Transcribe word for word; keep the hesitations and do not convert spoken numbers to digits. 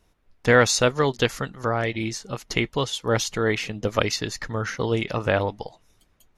There are several different varieties of tapeless restoration devices commercially available.